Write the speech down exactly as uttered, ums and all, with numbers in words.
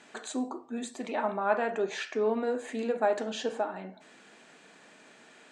Im Rückzug büßte die Armada durch Stürme viele weitere Schiffe ein.